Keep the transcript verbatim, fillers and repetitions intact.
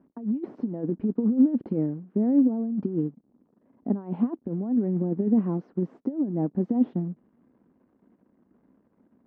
I used to know the people who lived here very well indeed, and I have been wondering whether the house was still in their possession.